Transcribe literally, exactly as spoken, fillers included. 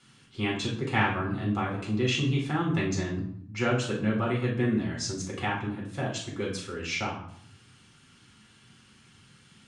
He entered the cavern, and by the condition he found things in, judged that nobody had been there since the captain had fetched the goods for his shop.